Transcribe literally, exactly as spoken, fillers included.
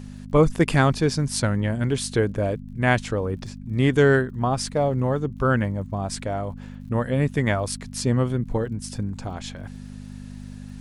Both the Countess and Sonia understood that, naturally, neither Moscow nor the burning of Moscow nor anything else could seem of importance to Natasha.